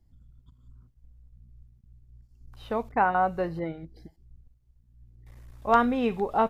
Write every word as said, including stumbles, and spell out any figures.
Chocada, gente. Ô, amigo, a